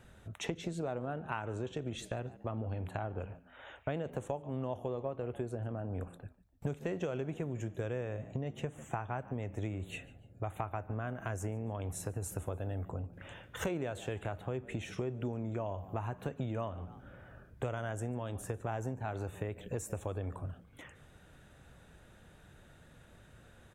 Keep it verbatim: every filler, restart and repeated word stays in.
چه چیزی برای من ارزش بیشتر و مهمتر داره و این اتفاق ناخودآگاه داره توی ذهن من میفته. نکته جالبی که وجود داره اینه که فقط مدریک و فقط من از این مایندست استفاده نمی‌کنیم. خیلی از شرکت‌های پیشرو دنیا و حتی ایران دارن از این مایندست و از این طرز فکر استفاده می‌کنن.